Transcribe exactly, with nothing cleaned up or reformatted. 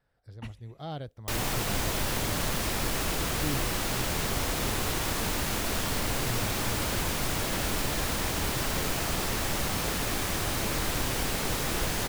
ja semmoista niinku äärettömän